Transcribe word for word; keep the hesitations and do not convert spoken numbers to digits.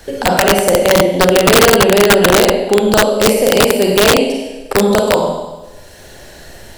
Aparece en doble u doble u doble u punto s f gate punto com.